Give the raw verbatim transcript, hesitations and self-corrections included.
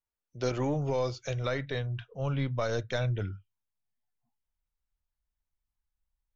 The room was enlightened only by a candle.